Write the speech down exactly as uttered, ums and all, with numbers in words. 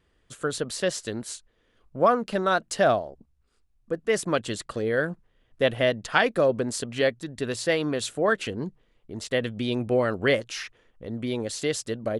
for subsistence, one cannot tell. But this much is clear, that had Tycho been subjected to the same misfortune, instead of being born rich and being assisted by